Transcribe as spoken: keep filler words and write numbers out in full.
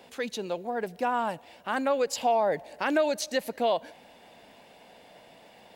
preaching the Word of God. I know it's hard. I know it's difficult.